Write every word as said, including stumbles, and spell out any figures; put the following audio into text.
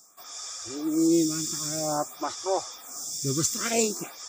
Ini mantap Mas Bro, double strike.